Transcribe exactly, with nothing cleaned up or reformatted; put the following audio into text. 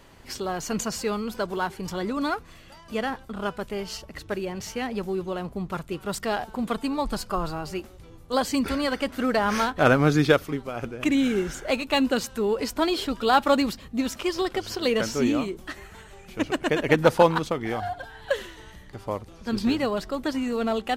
Les sensacions de volar fins a la Lluna, i ara repeteix experiència i avui ho volem compartir. Però és que compartim moltes coses i la sintonia d'aquest programa... Ara m'has deixat flipat, eh? Cris, eh, què cantes tu? És Toni Xuclà, però dius, dius què és la capçalera? Canto sí. Jo. Això, aquest, aquest de fons no sóc jo. Que fort. Doncs sí, mira, sí. Ho escoltes i diuen el Cat